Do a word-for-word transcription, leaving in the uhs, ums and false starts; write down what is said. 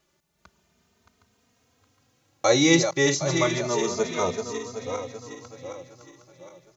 а есть песня малиновый закат.